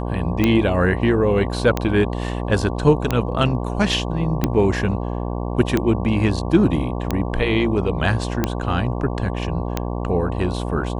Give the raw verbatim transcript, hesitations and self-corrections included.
Indeed, our hero accepted it as a token of unquestioning devotion, which it would be his duty to repay with a master's kind protection toward his first